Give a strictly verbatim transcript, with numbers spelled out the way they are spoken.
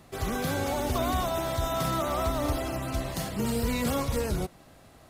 मेरी होके